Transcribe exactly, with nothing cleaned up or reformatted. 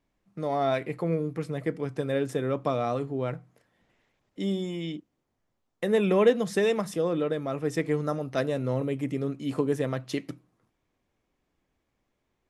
No, ah, es como un personaje que puedes tener el cerebro apagado y jugar. Y en el lore no sé demasiado del lore de Malfoy. Sé que es una montaña enorme y que tiene un hijo que se llama Chip.